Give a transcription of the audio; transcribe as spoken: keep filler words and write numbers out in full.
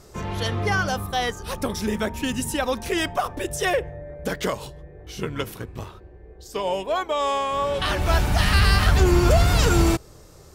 J'aime bien la fraise. Attends que je l'ai évacué d'ici avant de crier par pitié. D'accord, je ne le ferai pas. Sans remords. Albatard.